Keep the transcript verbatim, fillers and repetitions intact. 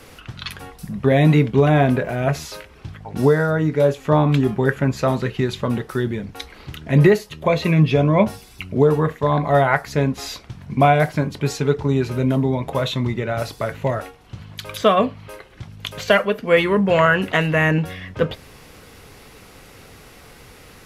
Brandy Bland asks, where are you guys from? Your boyfriend sounds like he is from the Caribbean. And this question in general, where we're from, our accents, my accent specifically, is the number one question we get asked by far. So, start with where you were born, and then the